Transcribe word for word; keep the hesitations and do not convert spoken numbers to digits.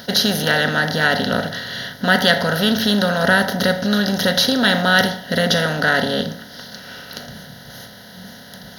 decizii ale maghiarilor, Matia Corvin fiind onorat drept unul dintre cei mai mari regi ai Ungariei.